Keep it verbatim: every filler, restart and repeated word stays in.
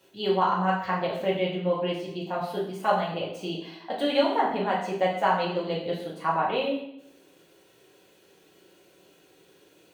ပြေဝအမခန်တဲ့ Federal Democracy တည်ထောင်စုတည်ဆောက်နိုင်တဲ့အထိအတူရုံးမှန်ဖိမှတ်ချစ်သက်ကြမယ်လို့လည်းပြောဆိုထားပါတယ်